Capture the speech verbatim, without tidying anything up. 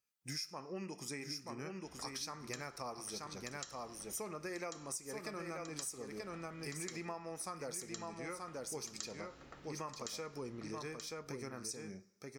Düşman on dokuz Eylül Düşman günü on dokuz akşam Eylül genel taarruz akşam yapacak. Genel taarruz yapacak. Sonra da ele alınması gereken önlemleri sıralıyor. Emri Liman Monsan derse bildiriyor. Boş bir çaba. İvan Paşa bu emirleri pek önemsemiyor.